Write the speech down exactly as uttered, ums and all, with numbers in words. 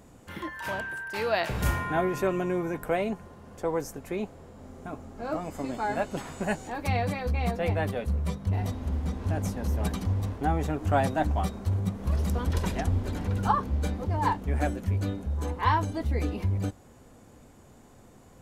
Let's do it. Now you shall maneuver the crane towards the tree. No, oh, wrong for me. That, okay, okay, okay, okay. Take that joystick. Okay. That's just right. Now we shall try that one. This one? Yeah. Oh, look at that. You have the tree. I have the tree.